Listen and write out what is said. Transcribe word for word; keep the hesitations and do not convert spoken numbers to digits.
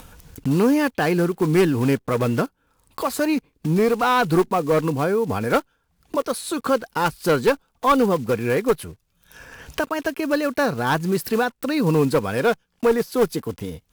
नयाँ टाइलहरूको मेल हुने प्रबन्ध कसरी निर्बाध रूपमा गर्नुभयो भनेर म त सुखद आश्चर्य अनुभव गरिरहेको छु। तपाईँ त केवल एउटा राजमिस्त्री मात्रै हुनुहुन्छ भनेर मैले सोचेको थिएँ।